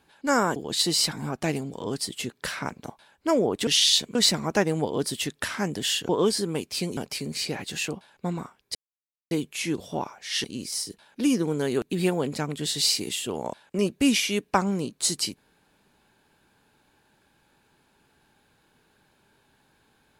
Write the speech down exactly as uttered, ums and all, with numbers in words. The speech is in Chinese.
那我是想要带领我儿子去看哦。那我就什么想要带领我儿子去看的时候，我儿子每天听起来就说，妈妈这句话是意思。例如呢，有一篇文章就是写说，你必须帮你自己